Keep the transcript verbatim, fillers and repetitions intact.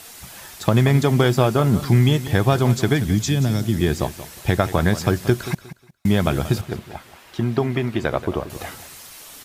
전임 행정부에서 하던 북미 대화 정책을 유지해 나가기 위해서 백악관을 설득한 의미의 말로 해석됩니다. 김동빈 기자가 보도합니다.